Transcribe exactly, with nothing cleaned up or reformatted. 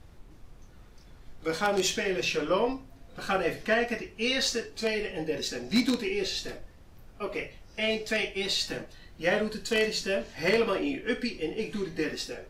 We gaan nu spelen Shalom. We gaan even kijken. De eerste, tweede en derde stem. Wie doet de eerste stem? Oké. Okay. één, twee, eerste stem. Jij doet de tweede stem. Helemaal in je uppie. En ik doe de derde stem.